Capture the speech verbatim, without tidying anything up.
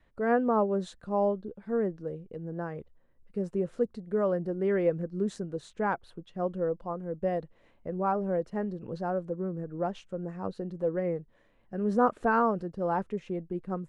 Grandma was called hurriedly in the night, because the afflicted girl in delirium had loosened the straps which held her upon her bed, and while her attendant was out of the room had rushed from the house into the rain, and was not found until after she had become